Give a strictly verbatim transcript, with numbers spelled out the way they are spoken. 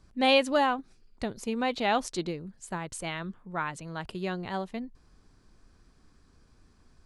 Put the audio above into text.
May as well. Don't see much else to do, sighed Sam, rising like a young elephant.